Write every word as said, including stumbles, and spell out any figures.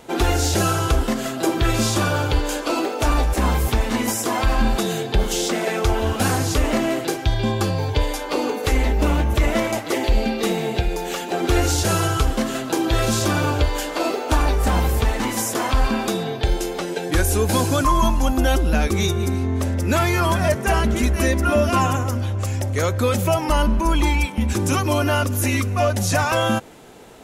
Souvent qu'on nous remonte dans la rue, non yon état qui déplorable, car qu'on fait mal pour lui, tout le monde a petit pot de